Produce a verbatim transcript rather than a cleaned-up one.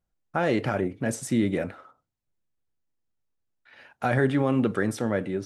Hi, Toddy. Nice to see you again. I heard you wanted to brainstorm ideas